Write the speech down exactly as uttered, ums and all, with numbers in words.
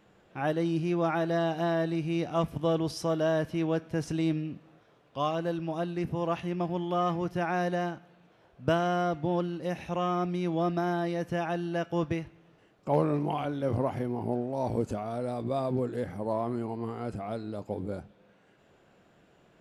عليه وعلى آله أفضل الصلاة والتسليم. قال المؤلف رحمه الله تعالى: باب الإحرام وما يتعلق به. قول المؤلف رحمه الله تعالى: باب الإحرام وما يتعلق به.